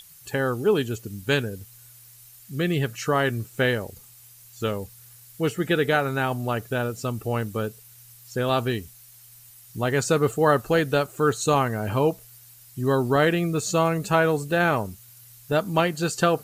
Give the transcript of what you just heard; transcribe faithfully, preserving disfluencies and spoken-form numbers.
Terra really just invented, many have tried and failed. So, wish we could have gotten an album like that at some point, but c'est la vie. Like I said before I played that first song, I hope you are writing the song titles down. That might just help